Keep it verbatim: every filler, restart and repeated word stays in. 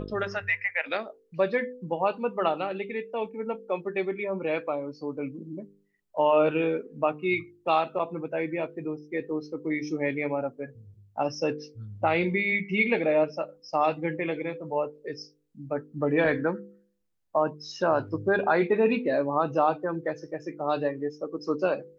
थोड़ा सा देख के करना, बजट बहुत मत बढ़ाना, लेकिन इतना हो कि मतलब कंफर्टेबली हम रह पाए उस होटल रूम में। और बाकी कार तो आपने बता ही दिया आपके दोस्त के, तो उसका कोई इशू है नहीं हमारा फिर एज सच। टाइम भी ठीक लग रहा है यार, सा, सात घंटे लग रहे हैं तो बहुत इस बट बढ़िया एकदम। अच्छा तो फिर आइटिनरी क्या है, वहां जाके हम कैसे कैसे कहाँ जाएंगे, इसका कुछ सोचा है?